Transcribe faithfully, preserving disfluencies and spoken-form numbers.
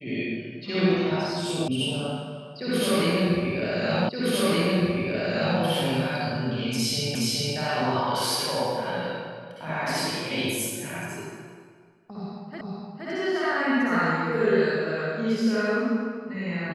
就他自述说就说了一个女的，然后就说了一个女的，然后说她可能年轻年轻到老的时候，她的大概是一辈子这样子。哦，它就是相当于讲一个人的一生那样。